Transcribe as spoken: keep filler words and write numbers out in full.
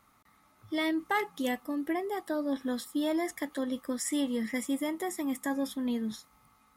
La eparquía comprende a todos los fieles católicos sirios residentes en Estados Unidos.